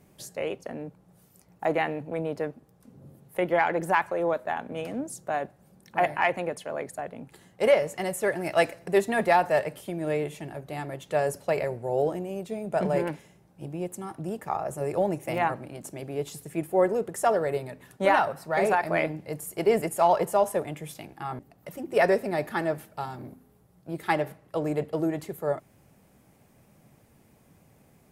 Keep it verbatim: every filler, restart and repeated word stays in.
state. And again, we need to figure out exactly what that means, but right. I, I think it's really exciting. It is, and it's certainly, like, there's no doubt that accumulation of damage does play a role in aging, but mm-hmm. like, maybe it's not the cause or the only thing. Yeah. Or it's maybe it's just the feed-forward loop accelerating it. Who yeah, knows, right? Exactly. I mean, it's it is. It's all. It's also interesting. Um, I think the other thing I kind of um, you kind of alluded alluded to for